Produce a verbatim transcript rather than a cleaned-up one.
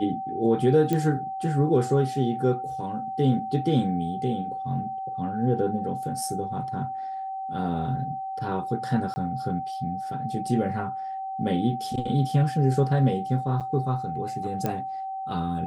我觉得就是就是，如果说是一个狂电影就电影迷、电影狂狂热的那种粉丝的话，他呃他会看得很很频繁，就基本上每一天一天，甚至说他每一天花会花很多时间在